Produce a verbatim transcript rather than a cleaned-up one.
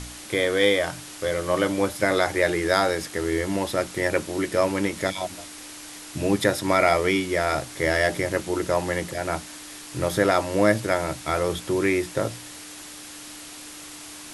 que vea, pero no le muestran las realidades que vivimos aquí en República Dominicana. Muchas maravillas que hay aquí en República Dominicana no se las muestran a los turistas